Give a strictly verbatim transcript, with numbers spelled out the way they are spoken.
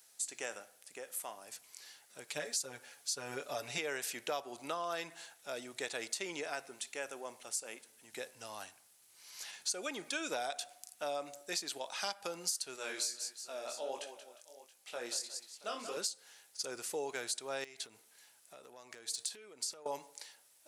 together to get five. Okay, so, so on here, if you doubled nine, uh, you'll get eighteen. You add them together, one plus eight, and you get nine. So when you do that, um, this is what happens to those uh, odd placed numbers. So the four goes to eight, and uh, the one goes to two, and so on.